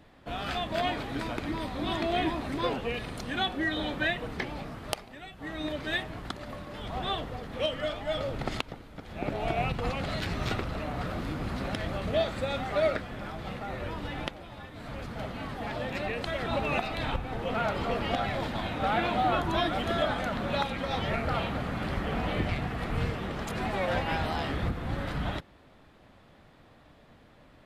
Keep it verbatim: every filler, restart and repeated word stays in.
Come on, boys. Come on, boys. Come on. Get up here a little bit. Get up here a little bit. Come on. Go, you're up, you're up. Out boy, out boy. Come on, son, start it. Come on.